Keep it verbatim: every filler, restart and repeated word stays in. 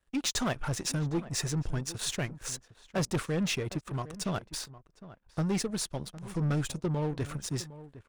Each type has its own weaknesses and points of strengths, as differentiated from other types, and these are responsible for most of the moral differences